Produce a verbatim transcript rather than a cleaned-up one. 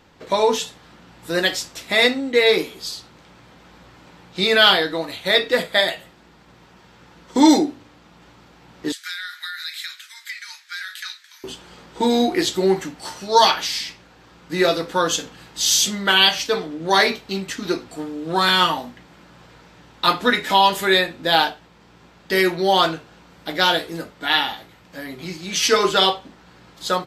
post for the next ten days. He and I are going head to head. Who is better at wearing the kilt? Who can do a better kilt pose? Who is going to crush the other person? Smash them right into the ground. I'm pretty confident that day one, I got it in the bag. I mean, he, he shows up some